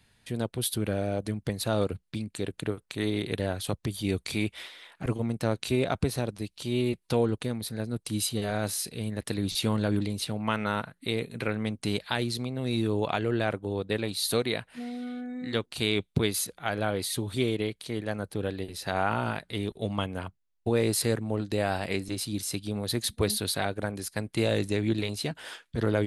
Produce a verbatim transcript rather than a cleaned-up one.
y una postura de un pensador, Pinker creo que era su apellido, que argumentaba que a pesar de que todo lo que vemos en las noticias, en la televisión, la violencia humana, eh, realmente ha disminuido a lo largo de la historia, lo que pues a la vez sugiere que la naturaleza eh, humana puede ser moldeada, es decir, seguimos expuestos a grandes cantidades de violencia, pero la